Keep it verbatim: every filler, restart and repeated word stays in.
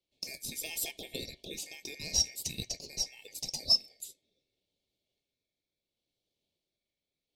Texas also provided personal donations to educational institutions.